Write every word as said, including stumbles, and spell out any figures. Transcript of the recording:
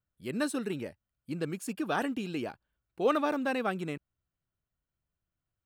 என்ன சொல்றீங்க? இந்த மிக்ஸிக்கு வாரண்டி இல்லையா? போன வாரம் தானே வாங்கினேன்!